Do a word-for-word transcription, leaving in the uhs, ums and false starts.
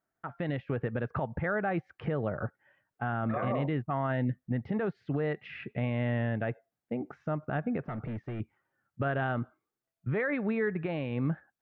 not finished with it, but it's called Paradise Killer. Um, oh. And it is on Nintendo Switch, and I think something. I think it's on P C. But um, very weird game.